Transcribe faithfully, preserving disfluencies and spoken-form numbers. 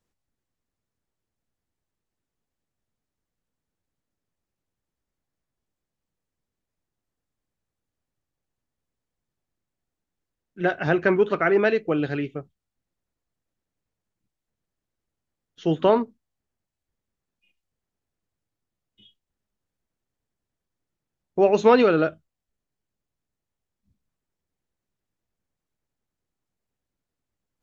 لا، هل كان بيطلق عليه ملك ولا خليفة؟ سلطان. هو عثماني ولا لا؟